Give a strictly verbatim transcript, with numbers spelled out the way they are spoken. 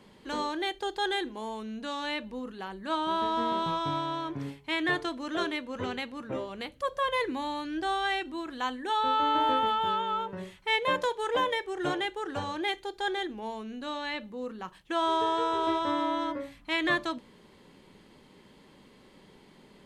Non è tutto nel mondo e burlallò. È nato burlone, burlone, burlone. Tutto nel mondo e burlallò. È nato burlone, burlone, burlone. Tutto nel mondo e burlallò. È nato